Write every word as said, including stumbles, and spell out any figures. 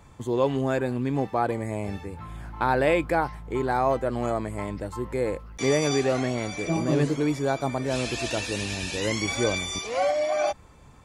sus dos mujeres en el mismo party, mi gente. Aleika y la otra nueva, mi gente. Así que miren el video, mi gente. Y no olviden suscribirse y dar campanita de notificaciones, mi gente. Bendiciones.